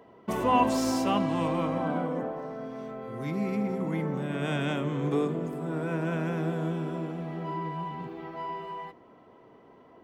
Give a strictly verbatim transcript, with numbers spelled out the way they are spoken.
Of summer, we remember them.